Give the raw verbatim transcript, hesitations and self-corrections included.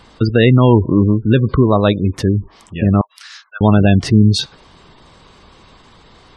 because they know mm-hmm. Liverpool are likely to. Yeah. You know, they're one of them teams.